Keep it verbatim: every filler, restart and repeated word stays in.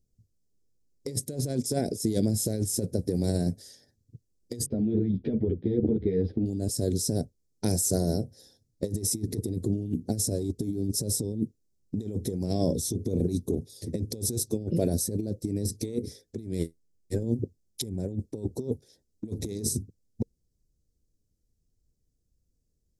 Esta salsa se llama salsa tatemada. Está muy rica, ¿por qué? Porque es como una salsa asada, es decir, que tiene como un asadito y un sazón de lo quemado súper rico. Entonces, como para hacerla tienes que primero quemar un poco lo que es